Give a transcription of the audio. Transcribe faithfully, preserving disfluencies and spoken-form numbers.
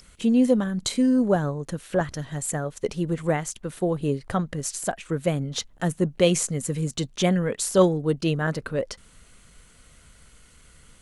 She knew the man too well to flatter herself that he would rest before he had compassed such revenge as the baseness of his degenerate soul would deem adequate.